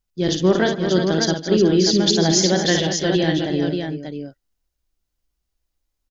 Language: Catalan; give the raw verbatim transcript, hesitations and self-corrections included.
i esborra tots els apriorismes de la seva trajectòria anterior.